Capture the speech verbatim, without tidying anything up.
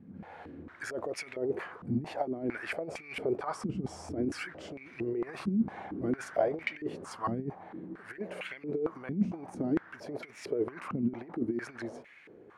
ist er Gott sei Dank nicht alleine. Ich fand es ein fantastisches Science-Fiction-Märchen, weil es eigentlich zwei wildfremde Menschen zeigt, beziehungsweise zwei wildfremde Lebewesen, die sich